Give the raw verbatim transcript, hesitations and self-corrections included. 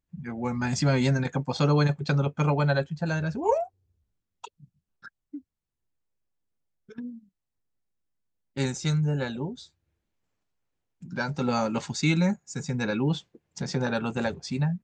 Y el weón más encima viviendo en el campo solo, weón, escuchando a los perros, weón, a la chucha la gracia. Enciende la luz, levanto lo- los fusibles, se enciende la luz, se enciende la luz de la cocina,